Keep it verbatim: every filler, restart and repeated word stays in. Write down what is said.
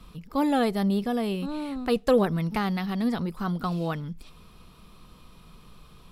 ก็เลยตอนนี้ก็เลยไปตรวจเหมือนกันนะคะเนื่องจากมีความกังวล